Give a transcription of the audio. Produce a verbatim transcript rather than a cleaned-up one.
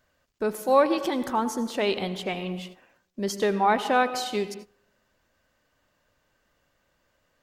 Before he can concentrate and change, Mister Marshak shoots